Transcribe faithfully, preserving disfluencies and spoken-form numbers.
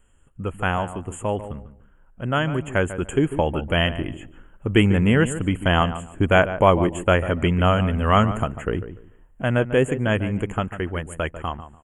The fowls of the Sultan, a name which has the twofold advantage of being the nearest to be found to that by which they have been known in their own country, and of designating the country whence they come.